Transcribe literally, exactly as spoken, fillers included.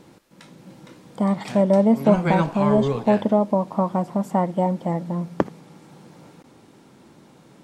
در خلال صحبت‌هایش خود را با کاغذها سرگرم کردم.